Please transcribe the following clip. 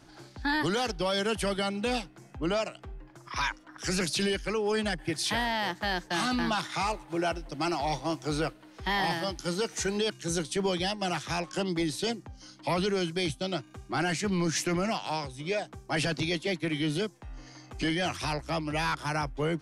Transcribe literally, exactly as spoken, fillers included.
Ha. Bular doira cho'ganda, bular qiziqchilik qilib o'ynab ketishadi. Ha, ha, hamma xalq bularni mana Oxin qiziq. Oxin qiziq shunday qiziqchi bo'lgan, mana xalqim bilsin. Hozir O'zbekistonda mana shu mushtumini og'ziga, mashatigacha kirgizib, kelgan xalqimlar qarab qo'yib